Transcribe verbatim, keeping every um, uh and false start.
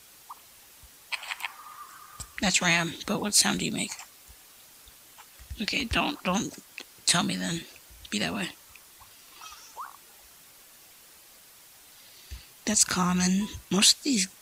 That's Ram, but what sound do you make? Okay, don't, don't tell me then. Be that way. That's common. Most of these